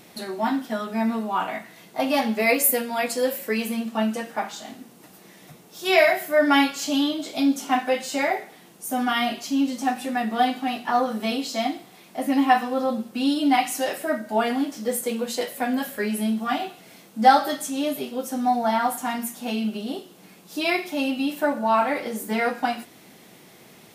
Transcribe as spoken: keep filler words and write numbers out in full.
or one kilogram of water. Again, very similar to the freezing point depression. Here, for my change in temperature, so my change in temperature, my boiling point elevation, is going to have a little b next to it for boiling to distinguish it from the freezing point. Delta T is equal to moles times K B. Here, K B for water is zero point five.